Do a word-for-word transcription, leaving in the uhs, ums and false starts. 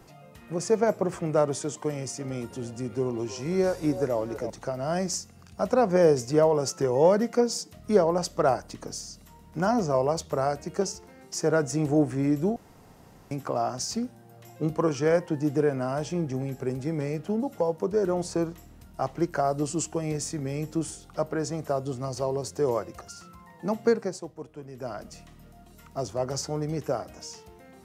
Você vai aprofundar os seus conhecimentos de hidrologia e hidráulica de canais através de aulas teóricas e aulas práticas. Nas aulas práticas, será desenvolvido em classe um projeto de drenagem de um empreendimento no qual poderão ser aplicados os conhecimentos apresentados nas aulas teóricas. Não perca essa oportunidade. As vagas são limitadas.